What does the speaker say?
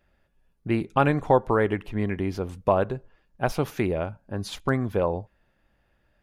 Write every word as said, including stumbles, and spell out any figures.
The unincorporated communities of Budd, Esofea, and Springville